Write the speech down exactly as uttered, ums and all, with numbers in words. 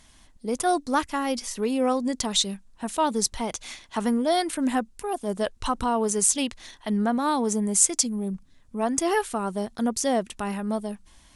Little black-eyed three-year-old Natasha, her father's pet, having learned from her brother that Papa was asleep and Mamma was in the sitting room, ran to her father unobserved by her mother.